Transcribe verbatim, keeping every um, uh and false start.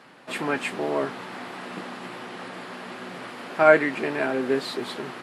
much more hydrogen out of this system.